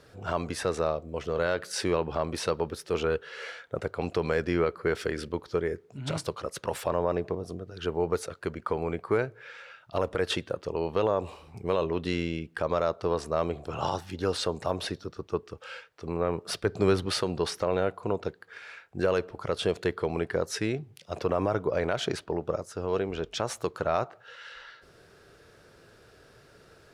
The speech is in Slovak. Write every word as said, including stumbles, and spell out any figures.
Hanbí sa za možno reakciu, alebo hanbí sa vôbec to, že na takomto médiu, ako je Facebook, ktorý je mm-hmm. častokrát sprofanovaný, povedzme, takže vôbec akoby komunikuje, ale prečíta to, lebo veľa, veľa ľudí, kamarátov a známych, veľa, videl som tam si toto, toto, to, to. Spätnú väzbu som dostal nejakú, no tak ďalej pokračujem v tej komunikácii a to na margo aj našej spolupráce hovorím, že častokrát